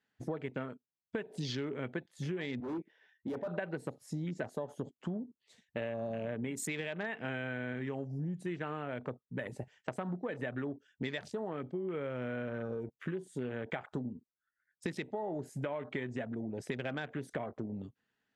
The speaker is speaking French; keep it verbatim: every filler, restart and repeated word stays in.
fois, qui est un petit jeu, un petit jeu indé. Il n'y a pas de date de sortie, ça sort sur tout. Euh, mais c'est vraiment, euh, ils ont voulu, tu sais, genre, ben, ça, ça ressemble beaucoup à Diablo, mais version un peu euh, plus euh, cartoon. Tu sais, c'est pas aussi dark que Diablo, là. C'est vraiment plus cartoon, là.